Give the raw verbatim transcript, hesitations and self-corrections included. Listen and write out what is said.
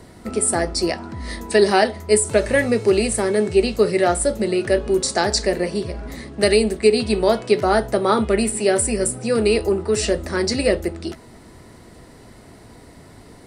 के साथ जिया। फिलहाल इस प्रकरण में पुलिस आनंद गिरी को हिरासत में लेकर पूछताछ कर रही है। नरेंद्र गिरी की मौत के बाद तमाम बड़ी सियासी हस्तियों ने उनको श्रद्धांजलि अर्पित की।